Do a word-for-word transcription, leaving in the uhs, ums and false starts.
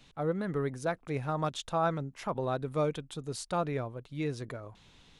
I remember exactly how much time and trouble I devoted to the study of it years ago.